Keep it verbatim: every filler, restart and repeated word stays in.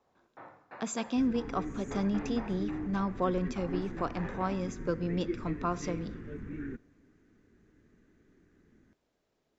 A second week of paternity leave, now voluntary for employers, will be made compulsory.